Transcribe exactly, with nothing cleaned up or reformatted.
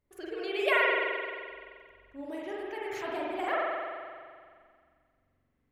สื่อพิมพ์นี้หรือยังรู้ไหมเรื่องนั้นกลายเป็นข่าวใหญ่ไปแล้ว